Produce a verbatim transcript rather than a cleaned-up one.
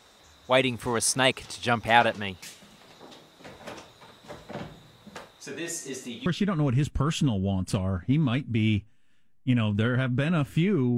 waiting for a snake to jump out at me. So this is the... Of course, you don't know what his personal wants are. He might be, you know, there have been a few